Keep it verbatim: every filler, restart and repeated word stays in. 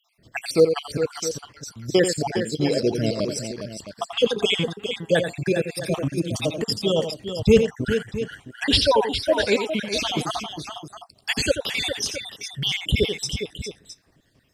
So, so, so this one is the other thing. Other thing that we have to come to this law. Did did did I show show the eighteen I show kids kids kids.